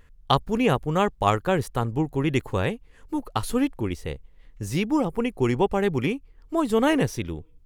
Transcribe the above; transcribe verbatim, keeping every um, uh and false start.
আপুনি আপোনাৰ পাৰ্কাৰ ষ্টাণ্টবোৰ কৰি দেখুৱাই মোক আচৰিত কৰিছে যিবোৰ আপুনি কৰিব পাৰে বুলি মই জনাই নাছিলোঁ।